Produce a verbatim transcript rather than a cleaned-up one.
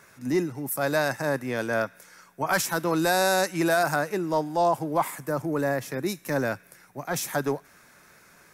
يضلله فلا هادي له وأشهد أن لا إله إلا الله وحده لا شريك له وأشهد